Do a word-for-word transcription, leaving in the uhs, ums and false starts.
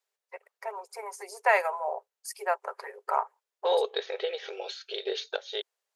かにテニス自体がもう好きだったというか。そうですね、テニスも好きでしたし、